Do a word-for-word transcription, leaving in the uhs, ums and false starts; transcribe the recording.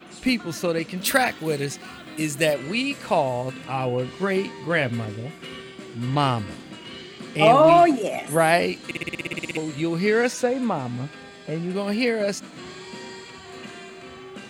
people so they can track with us is that we called our great grandmother Mama. And oh, we, yes. Right? You'll hear us say Mama, and you're going to hear us